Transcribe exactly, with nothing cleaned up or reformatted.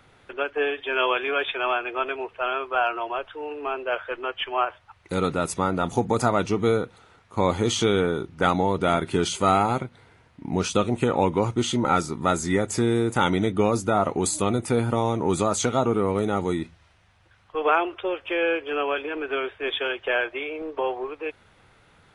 خدمت جناب عالی و شنوندگان محترم برنامه‌تون، من در خدمت شما هستم. ارادتمندم. خب با توجه به کاهش دما در کشور مشتاقیم که آگاه بشیم از وضعیت تامین گاز در استان تهران. اوضاع از چه قراره آقای نوایی؟ خب همونطور که جناب عالی هم به درستی اشاره کردین، با ورود